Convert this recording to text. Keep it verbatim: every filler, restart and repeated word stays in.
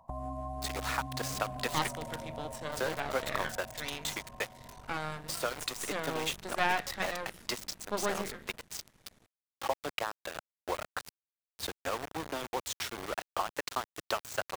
So you'll have to subdivide. Possible for people to live out their dreams. Um, so, so does that kind of, what was your... Propaganda works, so no one will know what's true, and by the time the dust settles,